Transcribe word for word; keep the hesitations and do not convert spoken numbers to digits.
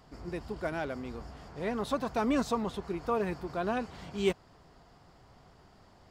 de tu canal, amigo. ¿Eh? Nosotros también somos suscriptores de tu canal y